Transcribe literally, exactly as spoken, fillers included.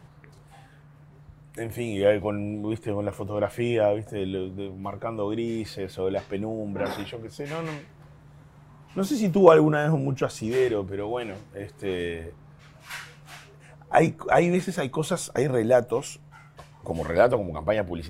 En fin, y con, ¿viste? Con la fotografía, ¿viste? De, de, marcando grises o las penumbras y yo qué sé, no, no, no sé si tuvo alguna vez mucho asidero, pero bueno, este, hay, hay veces, hay cosas, hay relatos, como relato, como campaña publicitaria,